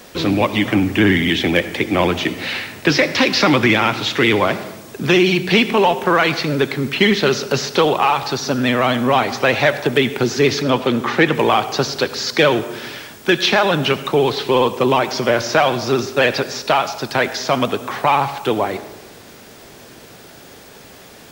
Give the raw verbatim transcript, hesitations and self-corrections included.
And what you can do using that technology. Does that take some of the artistry away? The people operating the computers are still artists in their own right. They have to be possessing of incredible artistic skill. The challenge, of course, for the likes of ourselves is that it starts to take some of the craft away.